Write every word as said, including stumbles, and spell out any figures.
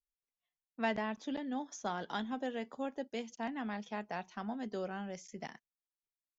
و در طول نه سال آنها به رکورد بهترین عملکرد در تمام دوران رسیدند.